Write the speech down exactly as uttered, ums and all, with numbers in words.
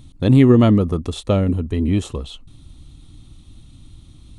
Then he remembered that the stone had been useless.